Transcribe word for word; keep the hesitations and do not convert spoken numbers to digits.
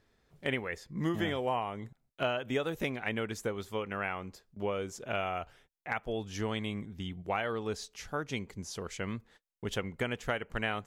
Anyways, moving yeah. along. Uh, the other thing I noticed that was floating around was uh, Apple joining the Wireless Charging Consortium, which I'm going to try to pronounce